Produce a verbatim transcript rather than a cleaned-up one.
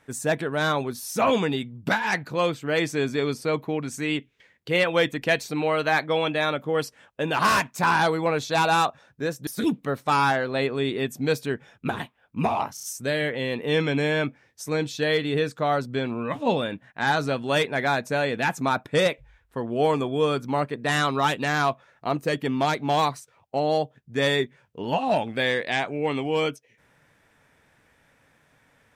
the second round was so many bad close races. It was so cool to see. Can't wait to catch some more of that going down. Of course, in the hot tire, we want to shout out this super fire lately. It's Mister Matt Moss there in M and M. Slim Shady, his car's been rolling as of late, and I got to tell you, that's my pick for War in the Woods. Mark it down right now. I'm taking Mike Moss all day long there at War in the Woods.